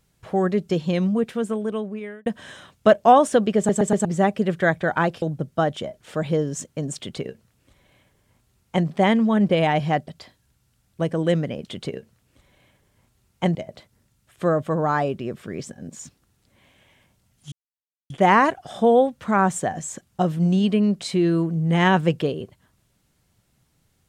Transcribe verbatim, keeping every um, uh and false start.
reported to him, which was a little weird, but also because as an executive director, I controlled the budget for his institute. And then one day I had like eliminate institute, and it for a variety of reasons. That whole process of needing to navigate